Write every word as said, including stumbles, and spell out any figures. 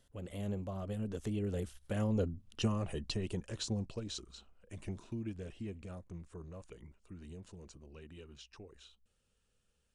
When Ann and Bob entered the theater, they found that John had taken excellent places and concluded that he had got them for nothing through the influence of the lady of his choice.